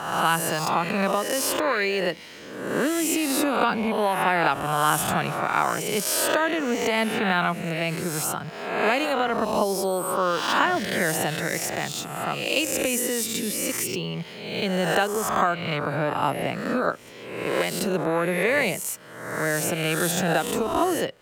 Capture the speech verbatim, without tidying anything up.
last time talking about this story that really seems to have gotten people all fired up in the last twenty-four hours. It started with Dan Fumano from the Vancouver Sun writing about a proposal for child care center expansion from eight spaces to sixteen in the Douglas Park neighborhood of Vancouver. It went to the Board of Variance, where some neighbors turned up to oppose it.